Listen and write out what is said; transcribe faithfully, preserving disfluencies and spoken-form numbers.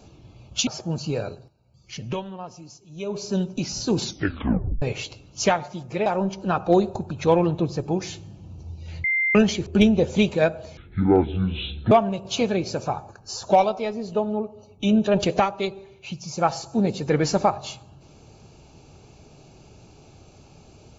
Și spus el. Și Domnul a zis, eu sunt Iisus. Ți-ar fi greu să arunci înapoi cu piciorul într-un țepuș? Și plin de frică, el a zis, Doamne, ce vrei să fac? Scoală-te, i-a zis Domnul, intră în cetate și ți se va spune ce trebuie să faci.